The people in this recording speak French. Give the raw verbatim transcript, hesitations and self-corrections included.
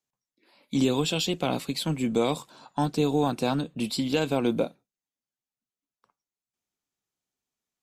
Il est recherché par la friction du bord antéro-interne du tibia vers le bas.